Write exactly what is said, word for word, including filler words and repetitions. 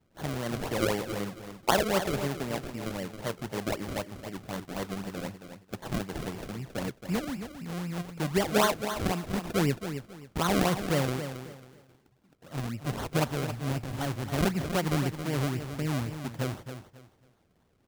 coming on the show, and I don't know if there's anything else you want to tell people about your second study point before I get into the, the conversation, but the only, the only, yeah, well, well, um, for you, for you, I want to say, um, the struggle of Michael Heiser, I want to get started in the clear who is famous, because